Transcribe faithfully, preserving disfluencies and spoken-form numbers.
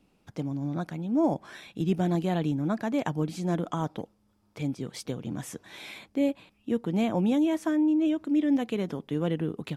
建物の中にも入り花ギャラリーの中でアボリジナルアート展示をしております。で、よくね、お土産屋さんにねよく見るんだけれどと言われるお客